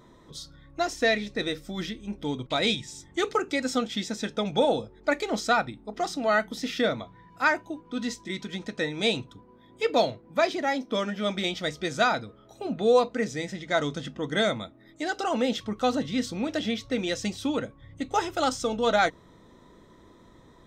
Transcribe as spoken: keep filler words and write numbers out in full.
na série de T V Fuji em todo o país. E o porquê dessa notícia ser tão boa? Para quem não sabe, o próximo arco se chama Arco do Distrito de Entretenimento. E bom, vai girar em torno de um ambiente mais pesado, com boa presença de garotas de programa. E naturalmente, por causa disso, muita gente temia a censura, e com a revelação do horário